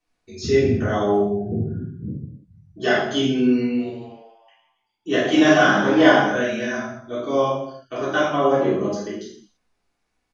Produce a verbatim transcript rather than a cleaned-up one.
อย่างเช่นเราอยากกินอยากกินอาหารบางอย่างอะไรอย่างเงี้ยครับแล้วก็เราก็ตั้งเป้าว่าเดี๋ยวเราจะไปกิน